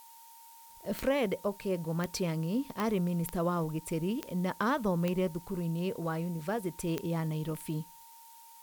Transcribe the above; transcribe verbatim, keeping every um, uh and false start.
Fred Okengo Matiang'i arĩ minista wa ũgitĩri na athomeire thukuru-inĩ wa University ya Nairobi.